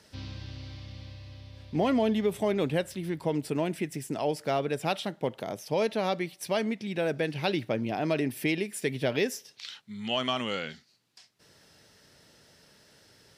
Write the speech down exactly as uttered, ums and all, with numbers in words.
Moin moin liebe Freunde und herzlich willkommen zur neunundvierzigsten Ausgabe des Hartschnack-Podcasts. Heute habe ich zwei Mitglieder der Band Hallig bei mir. Einmal den Felix, der Gitarrist. Moin Manuel.